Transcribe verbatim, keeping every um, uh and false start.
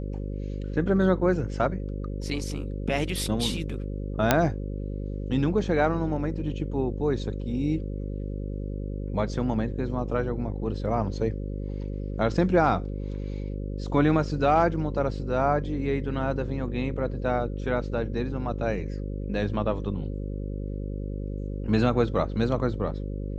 Sempre a mesma coisa, sabe? Sim, sim. Perde o Não... sentido. É. E nunca chegaram num momento de tipo, pô, isso aqui pode ser um momento que eles vão atrás de alguma cura, sei lá, não sei. Era sempre, ah, escolhi uma cidade, montaram a cidade, e aí do nada vem alguém pra tentar tirar a cidade deles ou matar eles. Daí eles matavam todo mundo. Mesma coisa próxima, mesma coisa próxima.